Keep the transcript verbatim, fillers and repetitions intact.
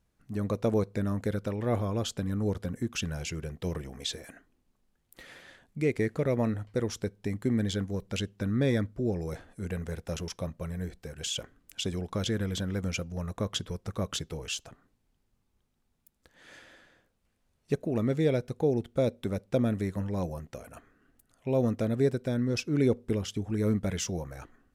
jonka tavoitteena on kerätä rahaa lasten ja nuorten yksinäisyyden torjumiseen. G G Karavan perustettiin kymmenisen vuotta sitten Meidän puolue yhdenvertaisuuskampanjan yhteydessä. Se julkaisi edellisen levynsä vuonna kaksituhattakaksitoista. Ja kuulemme vielä, että koulut päättyvät tämän viikon lauantaina. Lauantaina vietetään myös ylioppilasjuhlia ympäri Suomea.